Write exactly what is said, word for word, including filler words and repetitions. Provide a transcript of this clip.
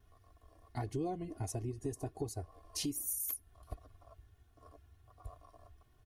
Ayúdame a salir de esta cosa, Chis.